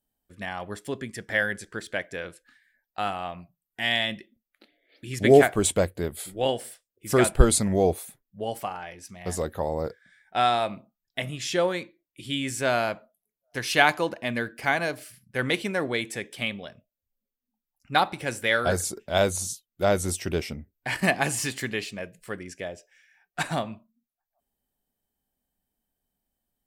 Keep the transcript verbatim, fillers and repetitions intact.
now. We're flipping to Perrin's perspective. Um, and he's been wolf ca- perspective. Wolf. He's First person wolf. Wolf eyes, man. As I call it. Um, and he's showing, he's, uh, they're shackled and they're kind of, they're making their way to Caemlyn. Not because they're as as as is tradition, as is tradition for these guys. Um,